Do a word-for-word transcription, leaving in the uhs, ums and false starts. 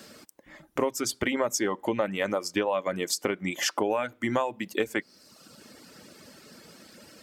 Proces prijímacieho konania na vzdelávanie v stredných školách by mal byť efektívny.